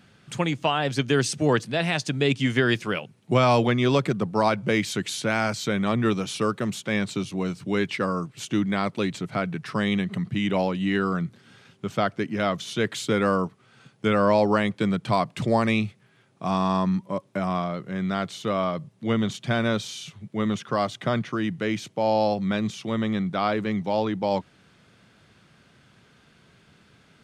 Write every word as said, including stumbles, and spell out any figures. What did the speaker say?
twenty-fives of their sports, and that has to make you very thrilled. Well, when you look at the broad-based success and under the circumstances with which our student athletes have had to train and compete all year, and the fact that you have six that are that are all ranked in the top twenty, um, uh, and that's uh, women's tennis, women's cross country, baseball, men's swimming and diving, volleyball.